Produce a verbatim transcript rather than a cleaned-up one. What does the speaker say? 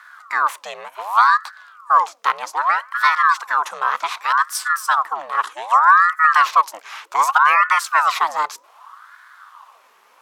auf dem Wort und dann jetzt nochmal Weihnachten automatisch eine Zinssenkung nach Juli unterstützen. Das ist genau das, was ich schon sagte.